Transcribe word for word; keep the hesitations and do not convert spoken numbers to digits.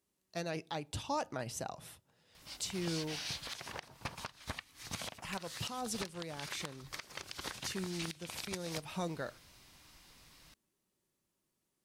And I, I taught myself to have a positive reaction to the feeling of hunger.